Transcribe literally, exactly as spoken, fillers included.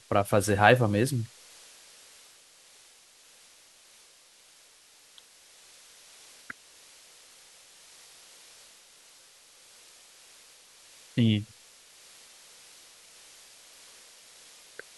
pra fazer raiva mesmo. Sim.